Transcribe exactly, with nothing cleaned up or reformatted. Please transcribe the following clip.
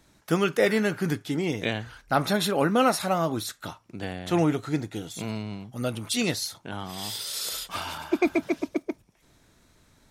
등을 때리는 그 느낌이 예. 남창희를 얼마나 사랑하고 있을까. 네. 저는 오히려 그게 느껴졌어요. 음. 어, 난 좀 찡했어. 아.